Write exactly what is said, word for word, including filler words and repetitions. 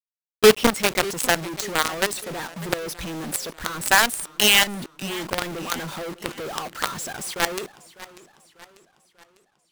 it can take up to seventy-two hours for that for those payments to process, and you're going to want to hope that they all process, right?